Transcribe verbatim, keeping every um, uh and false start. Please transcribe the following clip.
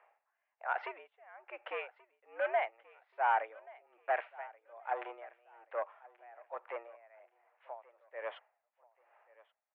Ma si dice anche che non è necessario un perfetto allineamento per ottenere foto stereoscopiche.